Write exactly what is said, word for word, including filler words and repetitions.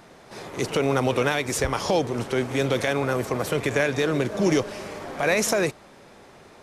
Esto en una motonave que se llama Hope, lo estoy viendo acá en una información que trae el diario El Mercurio. Para esa